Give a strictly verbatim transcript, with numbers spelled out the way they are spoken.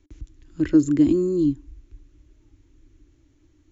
разгони